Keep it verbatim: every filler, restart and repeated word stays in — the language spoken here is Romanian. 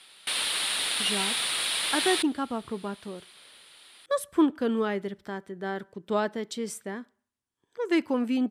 Jacques a dat din cap aprobator. Nu spun că nu ai dreptate, dar cu toate acestea nu vei convinge